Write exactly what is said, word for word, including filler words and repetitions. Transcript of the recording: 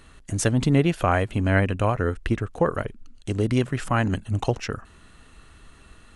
In seventeen eighty-five, he married a daughter of Peter Kortright, a lady of refinement and culture.